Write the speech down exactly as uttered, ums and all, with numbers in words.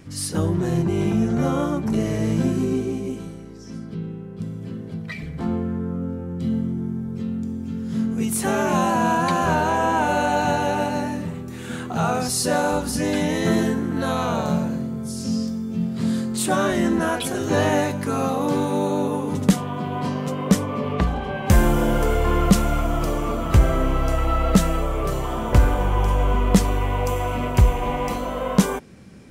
So many long days we tie ourselves in knots, trying not to let go.